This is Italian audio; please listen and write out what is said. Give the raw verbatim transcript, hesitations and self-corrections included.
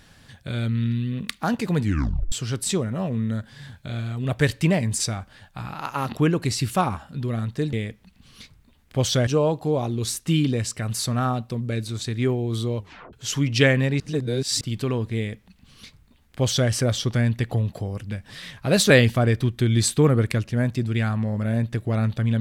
Um, anche come dire un'associazione, no? Un, uh, una pertinenza a, a quello che si fa durante il che possa essere gioco, allo stile scanzonato, mezzo serioso, sui generi del titolo che possa essere assolutamente concorde. Adesso devi fare tutto il listone perché altrimenti duriamo veramente quarantamila